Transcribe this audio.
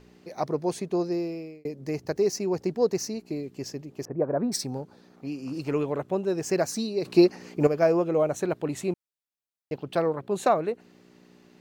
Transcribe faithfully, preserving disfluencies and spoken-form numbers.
A propósito de, de esta tesis o esta hipótesis, que, que, ser, que sería gravísimo, y, y que lo que corresponde de ser así es que, y no me cabe duda que lo van a hacer las policías y escuchar a los responsables,